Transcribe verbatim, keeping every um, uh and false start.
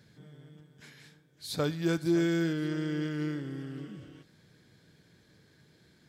سيدي